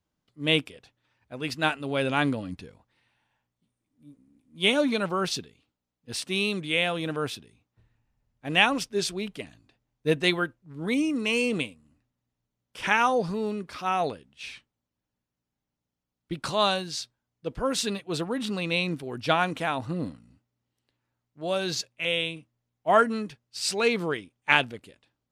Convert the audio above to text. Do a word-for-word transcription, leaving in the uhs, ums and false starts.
make it, at least not in the way that I'm going to. Yale University, esteemed Yale University, announced this weekend that they were renaming Calhoun College because the person it was originally named for, John Calhoun, was a ardent slavery advocate.